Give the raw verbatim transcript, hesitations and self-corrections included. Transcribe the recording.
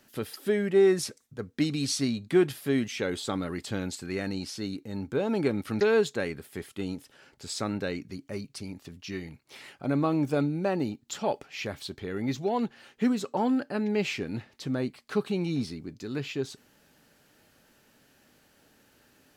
For foodies, the B B C Good Food Show Summer returns to the N E C in Birmingham from Thursday the fifteenth to Sunday the eighteenth of June. And among the many top chefs appearing is one who is on a mission to make cooking easy with delicious